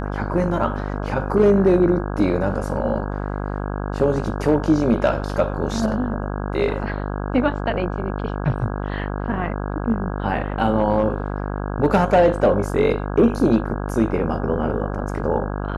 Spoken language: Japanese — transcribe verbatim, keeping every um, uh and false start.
ひゃくえんならひゃくえんで売るっていう、なんかその正直狂気じみた企画をしたんで、いましたね、一時期。はいはい、あの僕働いてたお店、駅にくっついてるマクドナルドだったんですけど、